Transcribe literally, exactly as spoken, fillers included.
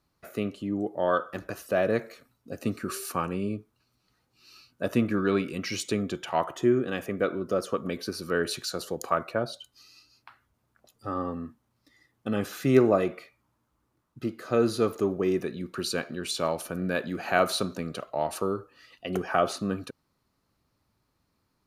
I think you are empathetic. I think you're funny. I think you're really interesting to talk to. And I think that that's what makes this a very successful podcast. Um, and I feel like because of the way that you present yourself and that you have something to offer and you have something to